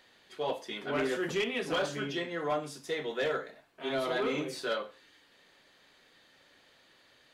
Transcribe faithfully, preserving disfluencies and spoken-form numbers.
twelve team. I West mean, Virginia's West Virginia runs the table they're in. You Absolutely. know what I mean? So.